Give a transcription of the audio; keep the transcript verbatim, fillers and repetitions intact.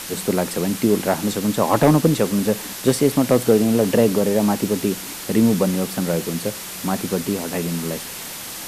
जस्तो लाग्छ भने त्यो राख्न सक्नुहुन्छ, हटाउन पनि सक्नुहुन्छ। जस्तै यसमा टच गरिदिनुलाई ड्र्याग गरेर माथिपट्टि रिमुभ भन्ने अप्सन रहेको हुन्छ, माथिपट्टि हटाइदिनुलाई